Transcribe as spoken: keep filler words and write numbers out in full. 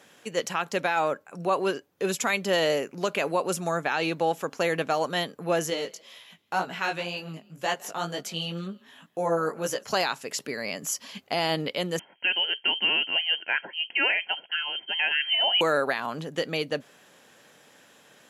that talked about what was, it was trying to look at what was more valuable for player development. Was it um, having vets on the team, or was it playoff experience? And in the were around that made the